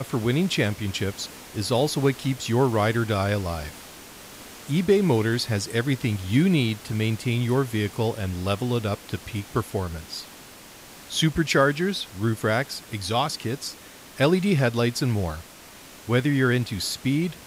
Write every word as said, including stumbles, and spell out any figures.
for winning championships is also what keeps your ride or die alive. eBay Motors has everything you need to maintain your vehicle and level it up to peak performance. Superchargers, roof racks, exhaust kits, L E D headlights, and more. Whether you're into speed,